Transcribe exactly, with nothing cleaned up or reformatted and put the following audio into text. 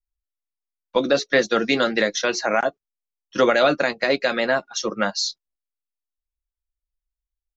Poc després d'Ordino en direcció al Serrat, trobareu el trencall que mena a Sornàs.